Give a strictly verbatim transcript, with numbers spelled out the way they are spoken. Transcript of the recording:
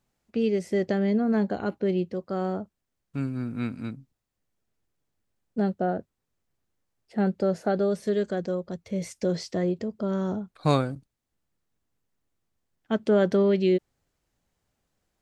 ピールするためのなんかアプリとか、うんうんうんなんかちゃんと作動するかどうかテストしたりとか、うん。はい。あとはどういう